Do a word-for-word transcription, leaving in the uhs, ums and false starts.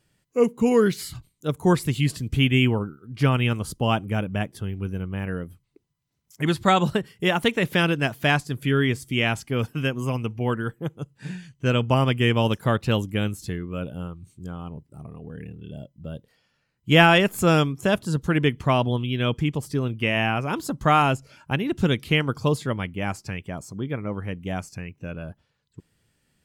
Of course, of course, the Houston P D were Johnny on the spot and got it back to him within a matter of. It was probably, yeah, I think they found it in that Fast and Furious fiasco that was on the border that Obama gave all the cartels guns to. But um, no, I don't, I don't know where it ended up. But yeah, it's um, theft is a pretty big problem. You know, people stealing gas. I'm surprised. I need to put a camera closer on my gas tank out. So we got an overhead gas tank that uh.